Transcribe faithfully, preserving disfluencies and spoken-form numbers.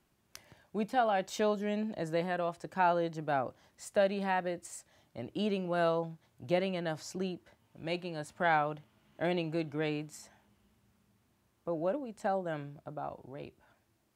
We tell our children as they head off to college about study habits and eating well, getting enough sleep, making us proud, earning good grades. But what do we tell them about rape?